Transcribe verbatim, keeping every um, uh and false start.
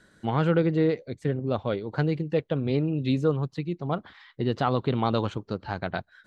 মহাসড়কে যে অ্যাক্সিডেন্ট গুলো হয় ওখানে কিন্তু একটা মেইন রিজন হচ্ছে কি তোমার এই যে চালকের মাদকাসক্ত থাকাটা।